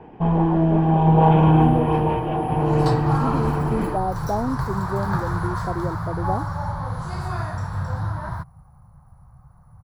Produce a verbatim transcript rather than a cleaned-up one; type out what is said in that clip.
ಈಗ down syndrome ಎಂದು ಕರೆಯಲ್ಪಡುವ